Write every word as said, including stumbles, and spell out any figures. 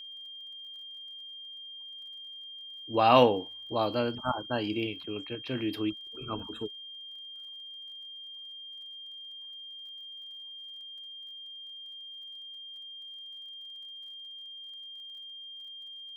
哇哦，哇，那那那一定就这这旅途一定非常不错。